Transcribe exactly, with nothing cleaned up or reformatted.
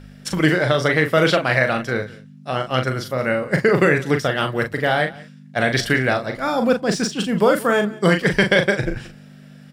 somebody, I was like, hey, Photoshop my head onto uh, onto this photo where it looks like I'm with the guy. And I just tweeted out like, oh, I'm with my sister's new boyfriend. Like,